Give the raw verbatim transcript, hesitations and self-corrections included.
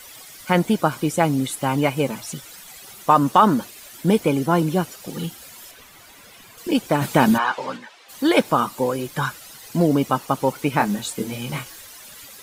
Hän tipahti sängystään ja heräsi. Pam pam, meteli vain jatkui. Mitä tämä on? Lepakoita, muumipappa pohti hämmästyneenä.